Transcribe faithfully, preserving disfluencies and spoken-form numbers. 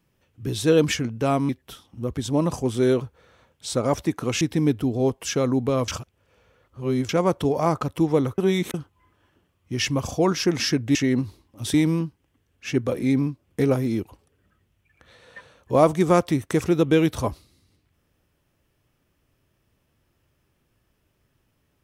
בזרם של דמית, והפזמון החוזר, שרפתי קרשית עם מדורות שעלו באבשך. עכשיו את רואה כתוב על הקריא, יש מחול של שדים, עשים שבאים אל העיר. אוהב גבעתי, כיף לדבר איתך.